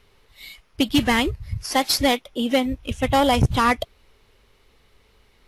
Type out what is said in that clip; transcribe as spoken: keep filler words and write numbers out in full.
piggy bank, such that even if at all I start